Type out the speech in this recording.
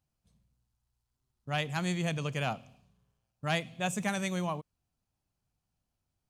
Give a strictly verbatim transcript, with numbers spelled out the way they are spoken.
Right? How many of you had to look it up? Right? That's the kind of thing we want.